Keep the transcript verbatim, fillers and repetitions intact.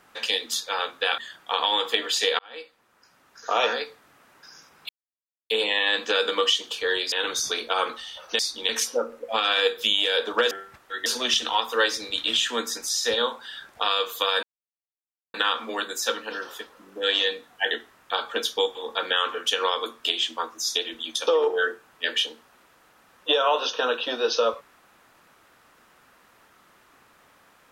Second, um, that uh, all in favor say aye. Aye. aye. And uh, the motion carries unanimously. Um, next, next up, uh, the uh, the resolution authorizing the issuance and sale of uh, not more than seven hundred fifty million dollars uh, principal amount of general obligation bonds in the state of Utah. So, redemption. Yeah, I'll just kind of cue this up.